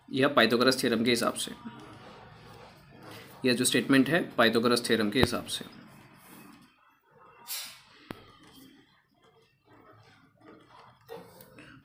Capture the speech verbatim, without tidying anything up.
या Pythagoras theorem के हिसाब से। यह जो स्टेटमेंट है पाइथागोरस थ्योरम के हिसाब से।